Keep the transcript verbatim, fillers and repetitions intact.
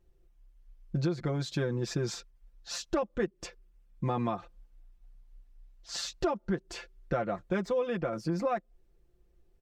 He just goes to her and he says, "Stop it, Mama. Stop it, Dada." That's all he does. He's like,